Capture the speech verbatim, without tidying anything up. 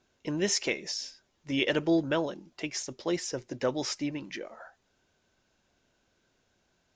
In this case, the edible melon takes the place of the double steaming jar.